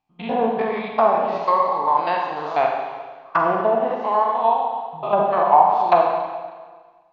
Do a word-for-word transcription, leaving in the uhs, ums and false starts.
Even very uh, historical romances are kind of historical, but they're also like